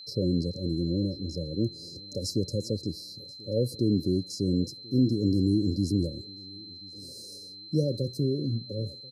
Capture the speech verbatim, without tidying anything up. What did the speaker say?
schon seit einigen Monaten sagen, dass wir tatsächlich auf dem Weg sind in die Endemie in diesem Jahr. Ja, dazu braucht